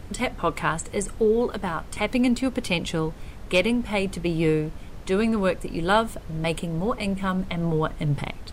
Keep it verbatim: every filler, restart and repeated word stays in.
Tap podcast is all about tapping into your potential, getting paid to be you, doing the work that you love, making more income and more impact.